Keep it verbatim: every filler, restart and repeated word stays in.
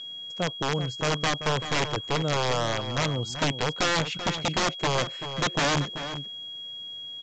Stau cu un startup foarte tânăr, manuscrit, care a și câștigat de curând